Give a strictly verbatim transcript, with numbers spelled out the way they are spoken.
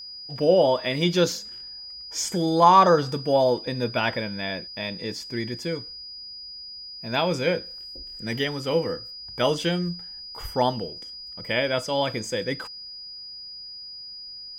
ball, and he just slaughters the ball in the back of the net, and it's three to two. And that was it. And the game was over. Belgium crumbled. Okay, that's all I can say. They